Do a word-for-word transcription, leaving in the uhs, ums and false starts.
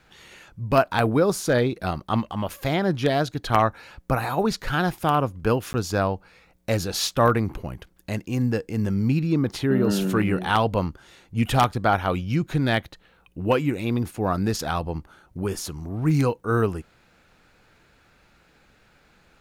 But I will say um, I'm I'm a fan of jazz guitar, but I always kind of thought of Bill Frisell as a starting point. And in the in the media materials mm. for your album, you talked about how you connect what you're aiming for on this album with some real early